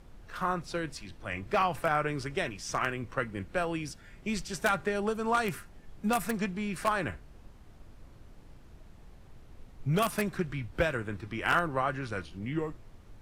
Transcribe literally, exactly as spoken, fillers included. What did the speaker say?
concerts, he's playing golf outings. Again, he's signing pregnant bellies. He's just out there living life. Nothing could be finer. Nothing could be better than to be Aaron Rodgers as New York